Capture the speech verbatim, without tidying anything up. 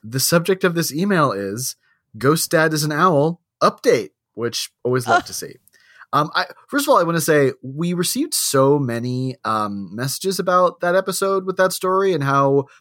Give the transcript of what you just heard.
the subject of this email is Ghost Dad is an Owl update, which always love uh. to see. Um, I, first of all, I want to say we received so many um, messages about that episode with that story and how